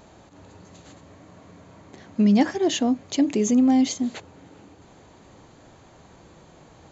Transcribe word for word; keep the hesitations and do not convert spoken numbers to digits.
у меня хорошо чем ты занимаешься